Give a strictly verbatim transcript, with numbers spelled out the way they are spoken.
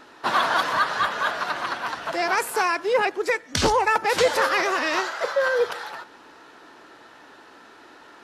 तेरा शादी है, तुझे घोड़ा पे बिठाए हैं।